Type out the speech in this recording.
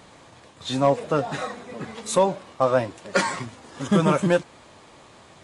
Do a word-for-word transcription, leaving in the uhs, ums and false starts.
Жиналықта сол ағайын. Үлкен рахмет.